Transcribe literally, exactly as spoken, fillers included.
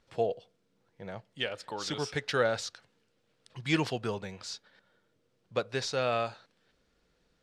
pull, you know? Yeah, it's gorgeous. Super picturesque, beautiful buildings. But this, uh,